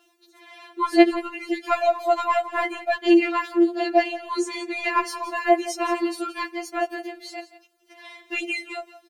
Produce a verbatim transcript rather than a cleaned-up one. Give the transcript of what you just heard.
موزه جمهوری کلام خداوند قدیم و غیر مخلوقه و این موزه به اصحاب حدیث و اهل سنت نسبت داده میشه. بین